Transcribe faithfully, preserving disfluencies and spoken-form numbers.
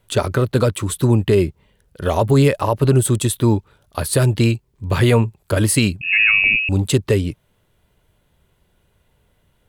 జాగ్రత్తగా చూస్తూ ఉంటే, రాబోయే ఆపదను సూచిస్తూ అశాంతి, భయం కలిసి ముంచెత్తాయి.